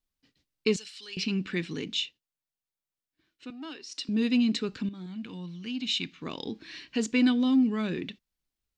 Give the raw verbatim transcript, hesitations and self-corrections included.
is a fleeting privilege. For most, moving into a command or leadership role has been a long road.